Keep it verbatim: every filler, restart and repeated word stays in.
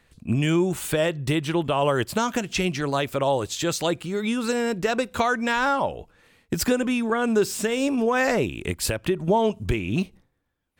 new Fed digital dollar. It's not going to change your life at all. It's just like you're using a debit card now. It's going to be run the same way, except it won't be.